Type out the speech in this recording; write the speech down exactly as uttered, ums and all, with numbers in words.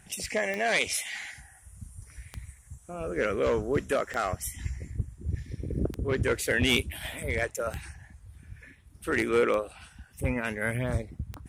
which is kind of nice. Oh, look at a little wood duck house. Wood ducks are neat. They got the pretty little thing on their head.